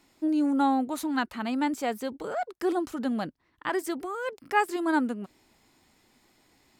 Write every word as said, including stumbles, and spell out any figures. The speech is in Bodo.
आंनि उनाव गसंना थानाय मानसिया जोबोद गोलोमफ्रुदोंमोन आरो जोबोद गाज्रि मोनामदोंमोन।